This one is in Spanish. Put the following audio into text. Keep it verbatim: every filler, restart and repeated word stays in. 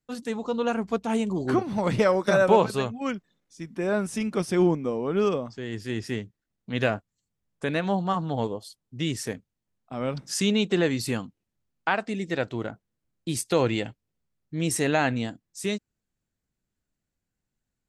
estoy buscando las respuestas ahí en Google. ¿Cómo voy a buscar las respuestas en Google si te dan cinco segundos, boludo? Sí, sí, sí. Mira, tenemos más modos. Dice, a ver, cine y televisión, arte y literatura, historia, miscelánea, ciencia